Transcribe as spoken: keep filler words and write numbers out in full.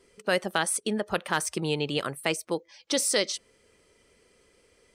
both of us in the podcast community on Facebook. Just search